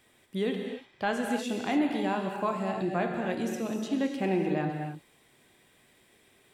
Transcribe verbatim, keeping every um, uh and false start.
spielt, da sie sich schon einige Jahre vorher in Valparaíso in Chile kennengelernt haben.